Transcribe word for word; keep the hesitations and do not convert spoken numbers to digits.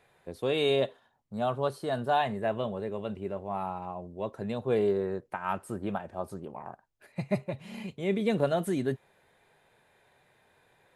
对，所以你要说现在你再问我这个问题的话，我肯定会答自己买票自己玩儿，因为毕竟可能自己的